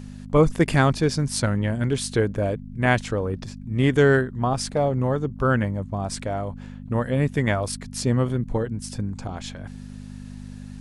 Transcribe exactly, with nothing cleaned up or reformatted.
Both the Countess and Sonia understood that, naturally, neither Moscow nor the burning of Moscow nor anything else could seem of importance to Natasha.